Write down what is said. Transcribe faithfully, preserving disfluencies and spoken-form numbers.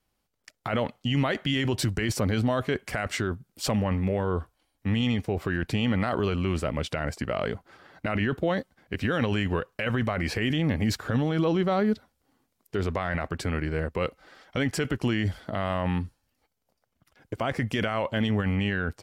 I don't, you might be able to, based on his market, capture someone more meaningful for your team and not really lose that much dynasty value. Now, to your point, if you're in a league where everybody's hating and he's criminally lowly valued, there's a buying opportunity there. But I think typically, um, if I could get out anywhere near